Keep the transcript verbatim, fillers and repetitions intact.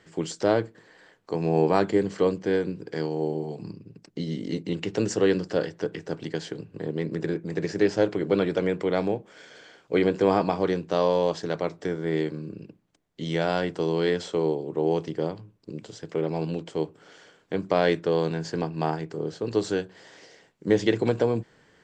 full stack, como backend, frontend, eh, o, y, y en qué están desarrollando esta, esta, esta aplicación. Me, me, me inter- me interesaría saber, porque bueno, yo también programo, obviamente más, más orientado hacia la parte de mm, I A y todo eso, robótica, entonces programamos mucho en Python, en C++ y todo eso. Entonces, mira, si quieres comentarme